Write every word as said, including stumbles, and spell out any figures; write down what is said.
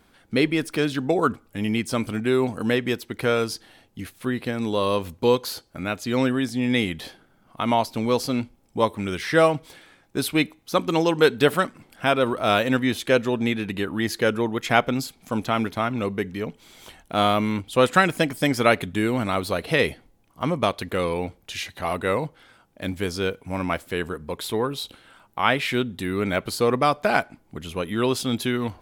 Maybe it's because you're bored and you need something to do, or maybe it's because you freaking love books and that's the only reason you need. I'm Austin Wilson. Welcome to the show. This week, something a little bit different. Had an uh, interview scheduled, needed to get rescheduled, which happens from time to time, no big deal. Um, so I was trying to think of things that I could do, and I was like, hey, I'm about to go to Chicago and visit one of my favorite bookstores. I should do an episode about that, which is what you're listening to